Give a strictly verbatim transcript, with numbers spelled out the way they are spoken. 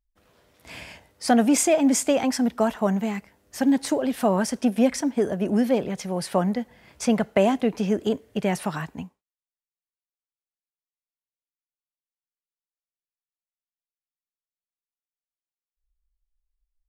Så når vi ser investering som et godt håndværk, så er det naturligt for os, at de virksomheder, vi udvælger til vores fonde, tænker bæredygtighed ind i deres forretning.